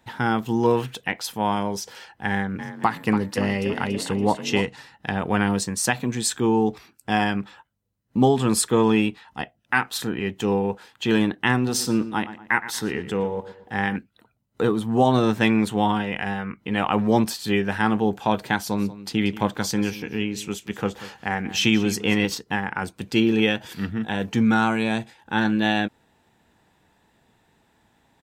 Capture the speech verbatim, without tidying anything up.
have loved X-Files. Um, back in the day, I used to watch it uh, when I was in secondary school. Um, Mulder and Scully, I absolutely adore. Gillian Anderson, I absolutely adore. Um, it was one of the things why, um, you know, I wanted to do the Hannibal podcast on T V Podcast Industries, was because um, she was in it uh, as Bedelia mm-hmm. uh, du Maurier, and um,